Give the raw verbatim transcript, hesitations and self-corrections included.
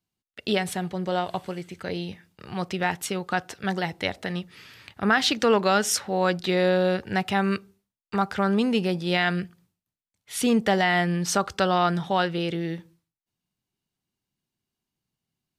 ilyen szempontból a, a politikai motivációkat meg lehet érteni. A másik dolog az, hogy nekem Macron mindig egy ilyen színtelen, szaktalan, halvérű